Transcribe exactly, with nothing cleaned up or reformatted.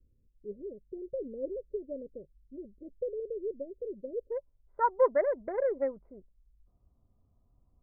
ଏହା ଅତ୍ୟନ୍ତ ନୈରାଶ୍ୟଜନକ। ମୁଁ ଯେତେବେଳେ ଏହି ବ୍ୟାଙ୍କରେ ଯାଇଥାଏ ସବୁବେଳେ ଡେରି ହେଉଛି।